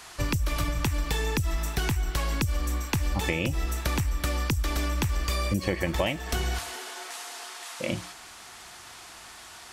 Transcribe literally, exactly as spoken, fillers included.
Okay. Insertion point. Okay.